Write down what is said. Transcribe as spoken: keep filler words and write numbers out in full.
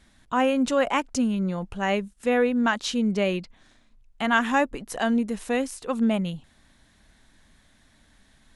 I enjoy acting in your play very much indeed, and I hope it's only the first of many.